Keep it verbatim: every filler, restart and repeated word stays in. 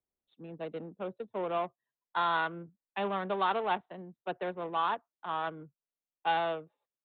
which means I didn't post a total. Um, I learned a lot of lessons, but there's a lot um, of